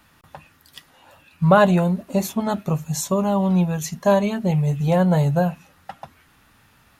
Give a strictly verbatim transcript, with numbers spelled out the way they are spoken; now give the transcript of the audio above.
Marion es una profesora universitaria de mediana edad.